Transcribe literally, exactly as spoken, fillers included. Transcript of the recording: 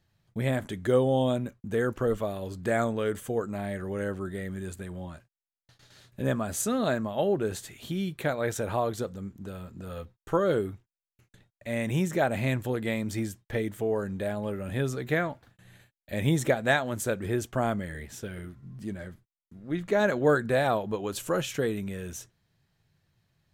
We have to go on their profiles, download Fortnite or whatever game it is they want. And then my son, my oldest, he kind of, like I said, hogs up the, the, the pro, and he's got a handful of games he's paid for and downloaded on his account. And he's got that one set to his primary. So, you know, we've got it worked out. But what's frustrating is